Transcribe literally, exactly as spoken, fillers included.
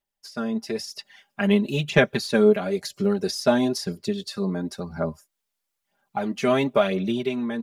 scientist, and in each episode I explore the science of digital mental health. I'm joined by leading mental